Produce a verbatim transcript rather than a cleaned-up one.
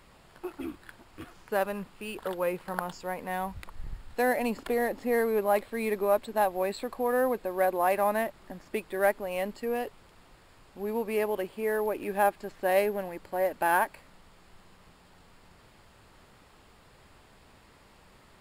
seven feet away from us right now. If there are any spirits here, we would like for you to go up to that voice recorder with the red light on it and speak directly into it. We will be able to hear what you have to say when we play it back.